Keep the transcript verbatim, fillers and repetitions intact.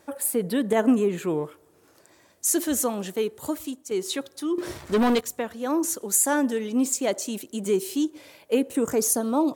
ces deux derniers jours. Ce faisant, je vais profiter surtout de mon expérience au sein de l'initiative I D E F I et plus récemment